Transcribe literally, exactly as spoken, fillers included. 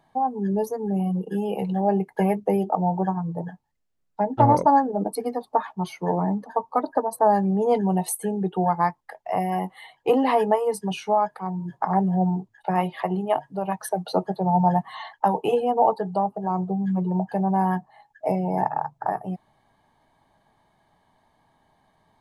طبعا لازم يعني ايه اللي هو الاجتهاد ده يبقى موجود عندنا. فانت اه. مثلا لما تيجي تفتح مشروع، انت فكرت مثلا مين المنافسين بتوعك؟ آه ايه اللي هيميز مشروعك عن عنهم فهيخليني اقدر اكسب ثقة العملاء؟ او ايه هي نقط الضعف اللي عندهم اللي ممكن انا آه